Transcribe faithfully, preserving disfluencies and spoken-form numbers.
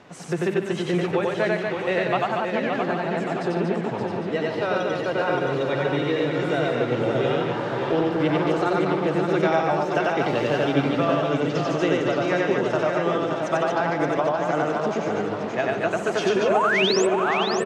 Das befindet sich in Kreuzberg. Äh, was habt ihr von der ganzen Aktion mitbekommen? Ja, ich war, ich war da mit unserer Kollegin Lisa und wir haben uns angeguckt, wir sind sogar aufs Dach geklettert gegenüber, um richtig zu sehen. Das war mega cool. Das hat auch nur zwei Tage gebraucht, das alles abzuspielen. Ja, das ist das Schöne, was wir